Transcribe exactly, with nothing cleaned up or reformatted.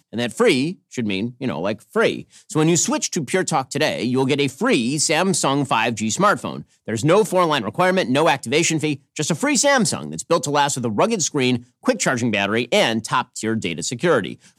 And that free should mean, you know, like free. So when you switch to Pure Talk today, you'll get a free Samsung five G smartphone. There's no four-line requirement, no activation fee, just a free Samsung that's built to last with a rugged screen, quick charging battery, and top-tier data security.